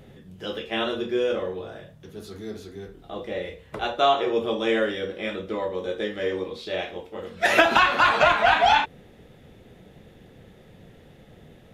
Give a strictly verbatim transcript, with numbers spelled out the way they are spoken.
Does it count as a good or what? If it's a good, it's a good. Okay. I thought it was hilarious and adorable that they made little shackles for him.